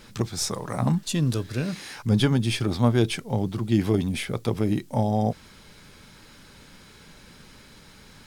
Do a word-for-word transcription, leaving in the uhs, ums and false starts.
profesora. Dzień dobry. Będziemy dziś rozmawiać o drugiej wojnie światowej, o